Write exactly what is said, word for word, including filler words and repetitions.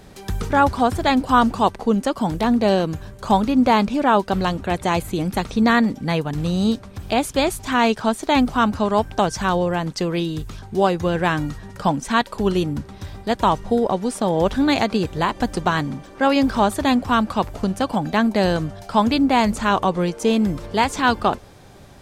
เราขอแสดงความขอบคุณเจ้าของดั้งเดิมของดินแดนที่เรากำลังกระจายเสียงจากที่นั่นในวันนี้ เอส บี เอส ไทยขอแสดงความเคารพต่อชาววรัญจุรีวอยเวอรังของชาติคูลินและต่อผู้อาวุโสทั้งในอดีตและปัจจุบันเรายังขอแสดงความขอบคุณเจ้าของดั้งเดิมของดินแดนชาวออบอริจินและชาวเกาะ